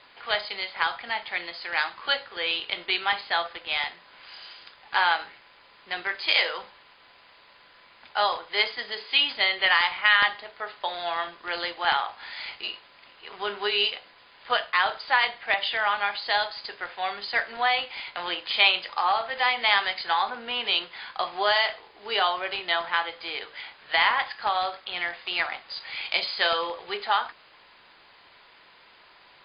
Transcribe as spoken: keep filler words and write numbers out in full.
The question is, how can I turn this around quickly and be myself again? Um, number two, oh, this is a season that I had to perform really well. When we put outside pressure on ourselves to perform a certain way, and we change all the dynamics and all the meaning of what we already know how to do, that's called interference. And so we talk